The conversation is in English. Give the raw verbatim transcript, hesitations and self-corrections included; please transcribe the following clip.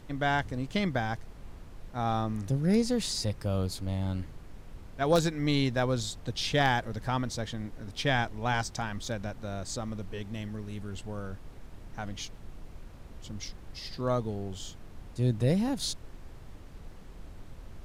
came back, and he came back. Um, the Rays are sickos, man. That wasn't me. That was the chat or the comment section. Or the chat last time said that the some of the big name relievers were having sh- some sh- struggles. Dude, they have. St-